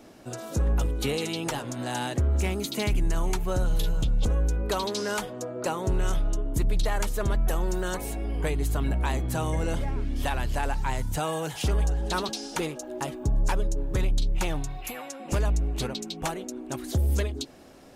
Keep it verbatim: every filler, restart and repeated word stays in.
I'm jetting, got them loud. The gang is taking over. Gonna, gonna. Zippy dollars on my donuts. Pray this, I'm the Ayatollah. Dollar, dollar, Ayatollah. Shoot me, I'm a Benny. I, I been Benny him. Pull up to the party, now it's finna.